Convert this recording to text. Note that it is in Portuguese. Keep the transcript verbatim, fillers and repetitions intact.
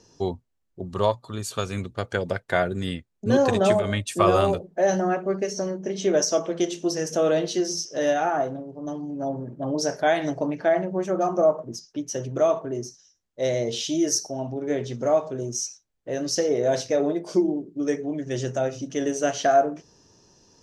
O, o brócolis fazendo o papel da carne, Não, não, nutritivamente falando. não, é, não é por questão nutritiva, é só porque, tipo, os restaurantes, é, ah, não, não, não, não usa carne, não come carne, eu vou jogar um brócolis, pizza de brócolis, é, X com hambúrguer de brócolis, é, eu não sei, eu acho que é o único legume vegetal aqui que eles acharam